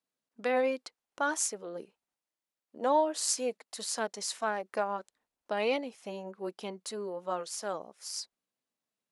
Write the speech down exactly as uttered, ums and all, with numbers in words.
bear it passively, nor seek to satisfy God by anything we can do of ourselves.